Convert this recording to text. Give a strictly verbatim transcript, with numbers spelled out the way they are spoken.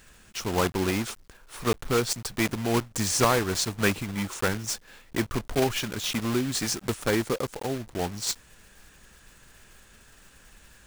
I believe, for a person to be the more desirous of making new friends in proportion as she loses the favour of old ones.